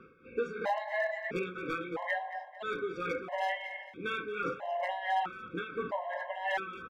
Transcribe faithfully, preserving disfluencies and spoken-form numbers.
ना कोई